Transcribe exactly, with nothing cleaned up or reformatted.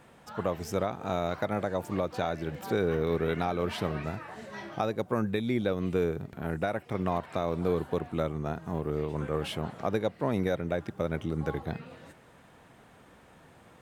Passport ஆஃபீஸராக கர்நாடகா ஃபுல்லாக charge எடுத்துகிட்டு ஒரு நாலு வருஷம் இருந்தேன். அதுக்கப்புறம் டெல்லியில் வந்து டைரக்டர் நார்த்தாக வந்து ஒரு பொறுப்பில் இருந்தேன் ஒரு ஒன்றரை வருஷம். அதுக்கப்புறம் இங்கே ரெண்டாயிரத்தி பதினெட்டுலேருந்து இருக்கேன்.